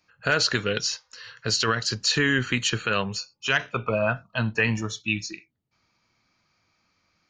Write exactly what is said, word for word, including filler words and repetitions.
Herskovitz has directed two feature films, "Jack the Bear" and "Dangerous Beauty".